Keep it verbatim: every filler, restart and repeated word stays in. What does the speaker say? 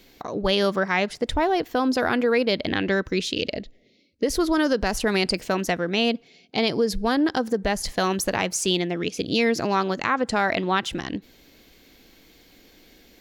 are way overhyped, the Twilight films are underrated and underappreciated. This was one of the best romantic films ever made, and it was one of the best films that I've seen in the recent years, along with Avatar and Watchmen.